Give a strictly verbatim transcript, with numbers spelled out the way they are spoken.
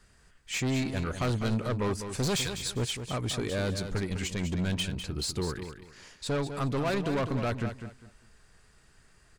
She and her husband are both physicians, which obviously adds a pretty interesting dimension to the story. So I'm delighted to welcome Doctor